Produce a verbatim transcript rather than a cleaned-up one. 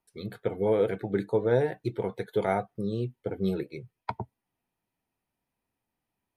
prvorepublikové i protektorátní první ligy.